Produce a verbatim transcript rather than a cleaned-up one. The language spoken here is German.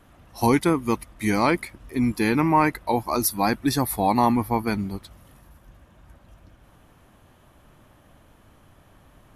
Heute wird Björk in Dänemark auch als weiblicher Vorname verwendet.